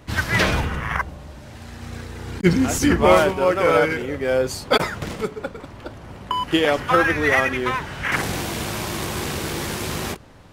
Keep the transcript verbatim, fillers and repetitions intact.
Did you I see my don't know what happened to you guys. Yeah, I'm perfectly on you.